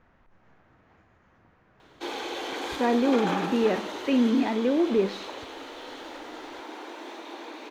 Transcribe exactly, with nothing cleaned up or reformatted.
Салют, Сбер, ты меня любишь?